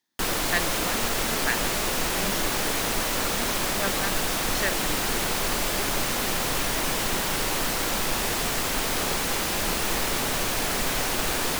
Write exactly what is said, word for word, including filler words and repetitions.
Sant Joan Sant, quatre, set.